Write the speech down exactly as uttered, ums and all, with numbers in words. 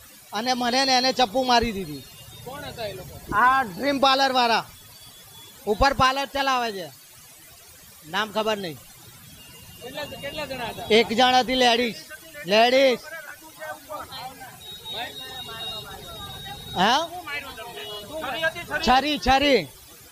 અને મને ને એને ચપ્પુ મારી દીધી. કોણ હતા એ લોકો? આ ડ્રીમ પાર્લર વાળા ઉપર પાર્લર ચલાવે છે, નામ ખબર નહીં. કેટલા જણા હતા? એક જણ હતી લેડીઝ. લેડીઝ હા, છરી છરી